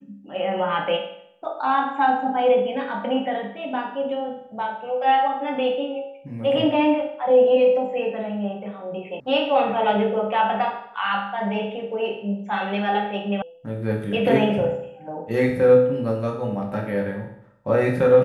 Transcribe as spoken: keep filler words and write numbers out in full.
वहां पे। तो आप साफ सफाई रखिए ना अपनी तरफ से, बाकी जो बाकी लोग है वो अपना देखेंगे। लेकिन मतलब कहेंगे अरे ये तो फेंक रहे हैं यहीं पे, हम भी फेंक, ये कौन सा लॉजिक हुआ? क्या पता आपका देख के कोई सामने वाला फेंकने वाला, एग्जैक्टली ये तो exactly. नहीं एक सोचते हैं लोग। एक तरफ तुम गंगा को माता कह रहे हो और एक तरफ